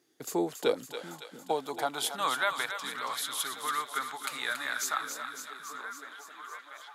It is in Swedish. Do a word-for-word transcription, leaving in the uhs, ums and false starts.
foten. Och då kan du snurra bättre i glaset så får du upp en bouquet i näsan.